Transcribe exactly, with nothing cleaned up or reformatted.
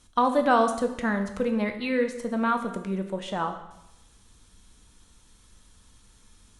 All the dolls took turns putting their ears to the mouth of the beautiful shell.